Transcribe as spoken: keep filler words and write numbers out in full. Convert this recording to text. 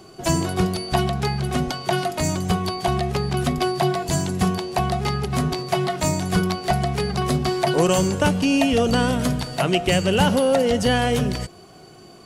ওরম তাকিও না, আমি ক্যাবলা হয়ে যাই।